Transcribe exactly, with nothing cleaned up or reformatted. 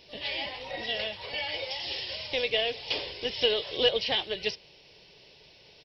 Here we go. This is a little chap that just